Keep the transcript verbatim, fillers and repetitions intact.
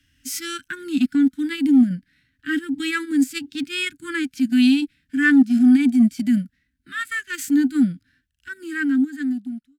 सो आंनि एकाउन्टखौ नायदोंमोन आरो बैयाव मोनसे गिदिर गनायथि गैयै रां दिहुननाय दिन्थिदों। मा जागासिनो दं? आंनि राङा मोजाङै दंथ'?